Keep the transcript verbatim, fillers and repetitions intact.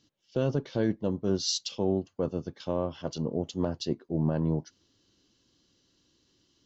Further code numbers told whether the car had an automatic or manual transmission.